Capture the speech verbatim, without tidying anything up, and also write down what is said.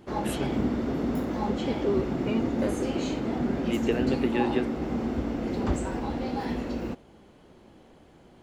Literalmente yo, yo